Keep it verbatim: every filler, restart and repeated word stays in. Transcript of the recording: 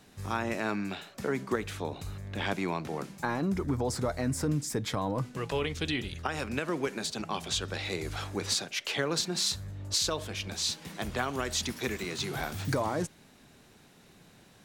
I am very grateful to have you on board. And we've also got Ensign Sid Sharma, reporting for duty. I have never witnessed an officer behave with such carelessness, selfishness, and downright stupidity as you have. Guys,